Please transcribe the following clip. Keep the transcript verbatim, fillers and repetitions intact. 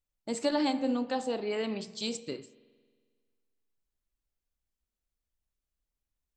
Es que la gente nunca se ríe de mis chistes.